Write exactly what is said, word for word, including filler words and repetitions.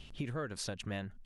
He'd heard of such men.